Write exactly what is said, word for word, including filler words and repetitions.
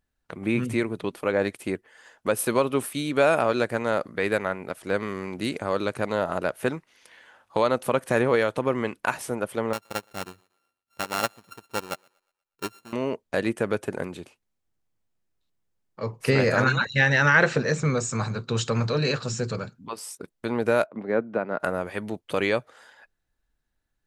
كان بيجي مم. كتير وكنت بتفرج عليه كتير. بس برضو في بقى هقول لك انا بعيدا عن الافلام دي، هقول لك انا على فيلم هو انا اتفرجت عليه، هو يعتبر من احسن الافلام اللي انا اتفرجت عليها. انا عارف انت شفته ولا لا. اسمه اليتا باتل انجل. سمعت اوكي، انا عنه؟ يعني انا عارف الاسم بس ما حضرتوش. طب ما تقولي ايه قصته ده؟ بص الفيلم ده بجد انا انا بحبه بطريقه.